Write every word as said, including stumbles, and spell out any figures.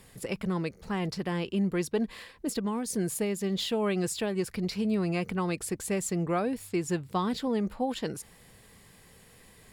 Its economic plan today in Brisbane. Mister Morrison says ensuring Australia's continuing economic success and growth is of vital importance.